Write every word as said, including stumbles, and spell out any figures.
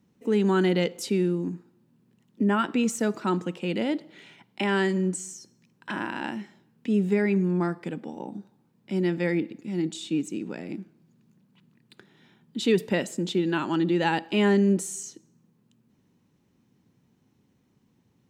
We wanted it to not be so complicated and uh, be very marketable in a very kind of cheesy way. She was pissed and she did not want to do that. And